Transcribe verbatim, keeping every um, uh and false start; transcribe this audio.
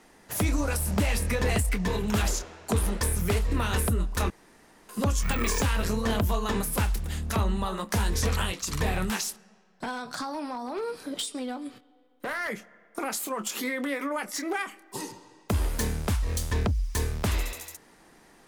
Фигурасы дәріскі рәскі болмаш, көзім қысып ет маған сынып қал. Ночқа мен шарғылы валамы сатып, қалың малым қанша айтшы бәрін ашып. Қалың малым үш миллион. Эй, рассрочкаға беріліп атсың ба?